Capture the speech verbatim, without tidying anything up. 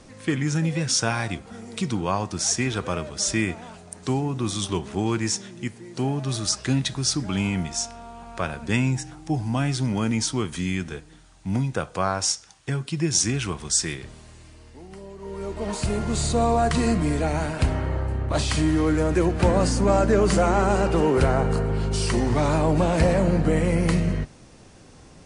Feliz aniversário! Que do alto seja para você todos os louvores e todos os cânticos sublimes. Parabéns por mais um ano em sua vida. Muita paz é o que desejo a você. O ouro eu consigo só admirar, mas te olhando eu posso a Deus adorar. Sua alma é um bem